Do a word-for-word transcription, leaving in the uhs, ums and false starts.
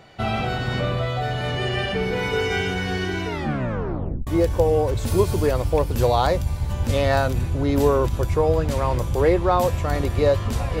Vehicle exclusively on the fourth of July, and we were patrolling around the parade route trying to get